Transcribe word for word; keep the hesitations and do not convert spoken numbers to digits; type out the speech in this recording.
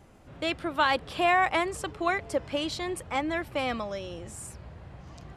They provide care and support to patients and their families.